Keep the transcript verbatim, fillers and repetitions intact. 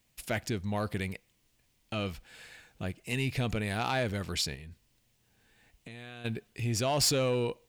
effective marketing of like any company I have ever seen. And he's also